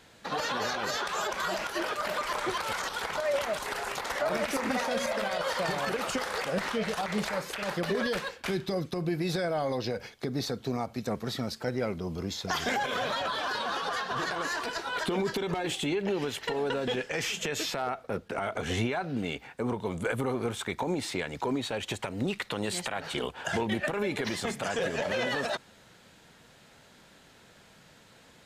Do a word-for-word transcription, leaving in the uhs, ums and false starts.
Ale to by sa strácalo. Prečo? Ešte, aby sa strácalo. Bude, to, to by vyzeralo, že keby sa tu napýtal, prosím vás, kadiaľ do Bruselu. K tomu treba ešte jednu vec povedať, že ešte sa žiadny Euró, Európskej komisii, ani komisár, ešte tam nikto nestratil. Bol by prvý, keby sa stratil.